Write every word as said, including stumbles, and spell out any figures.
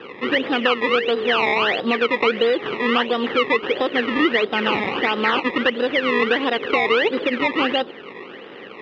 Piękna Bogu za to, że mogę tutaj być i mogłam słyszeć, poznać bliżej pana sama. Jestem pod wrażeniem jego charakteru. Jestem piękna za